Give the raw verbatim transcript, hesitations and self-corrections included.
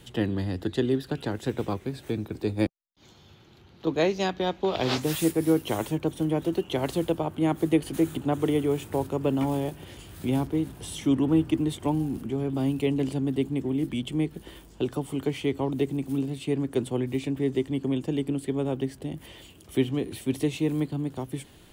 Stand में है। तो चलिए इसका चार्ट सेटअप आपको एक्सप्लेन करते हैं। तो गाइज यहाँ पे आपको एडिडास शेयर का जो चार्ट सेटअप समझाते हैं। तो चार्ट सेटअप आप यहाँ पे देख सकते हैं कितना बढ़िया जो है स्टॉक का बना हुआ है। यहाँ पे शुरू में ही कितने स्ट्रॉन्ग जो है बाइंग कैंडल्स हमें देखने को मिली, बीच में एक हल्का फुल्का शेकआउट देखने को मिला था, शेयर में कंसोलिडेशन फेज देखने को मिला था, लेकिन उसके बाद आप देख सकते हैं फिर में फिर से शेयर में हमें काफ़ी